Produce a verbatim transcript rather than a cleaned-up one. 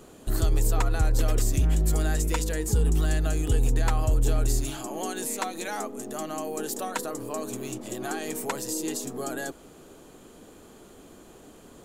Come and talk now, Jodeci. Twin, I stick straight to the plan. Know you looking down, hold Jodeci. I wanted to talk it out, but don't know where to start. Start provoking me, and I ain't forcing shit. You brought that.